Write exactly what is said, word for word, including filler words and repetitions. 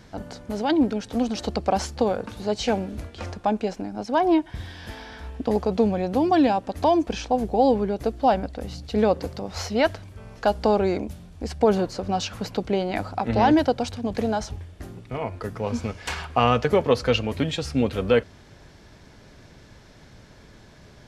От названия думаю, что нужно что-то простое. Зачем каких-то помпезные названия? Долго думали-думали, а потом пришло в голову лед и пламя. То есть лед — это свет, который используется в наших выступлениях, а угу. пламя — это то, что внутри нас. О, как классно. А такой вопрос, скажем, вот люди сейчас смотрят, да?